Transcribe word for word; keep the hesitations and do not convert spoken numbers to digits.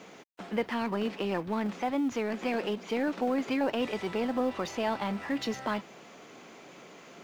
The PowerWave Air one seven zero zero eight zero four zero eight is available for sale and purchase by